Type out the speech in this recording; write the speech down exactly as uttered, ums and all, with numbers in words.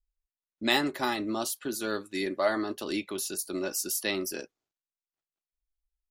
Mankind must preserve the environmental ecosystem that sustains it.